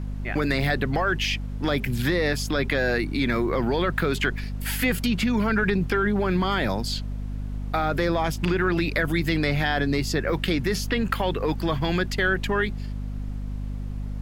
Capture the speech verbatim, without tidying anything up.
yeah. when they had to march like this, like a, you know, a roller coaster, five thousand two hundred thirty-one miles. Uh, they lost literally everything they had, and they said, okay, this thing called Oklahoma Territory,